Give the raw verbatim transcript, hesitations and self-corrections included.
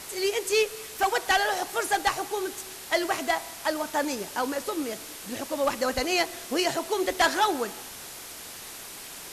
اللي انت فوتت على روحك فرصه نتاع حكومه الوحده الوطنيه او ما سميت بالحكومه وحده وطنيه، وهي حكومه التغول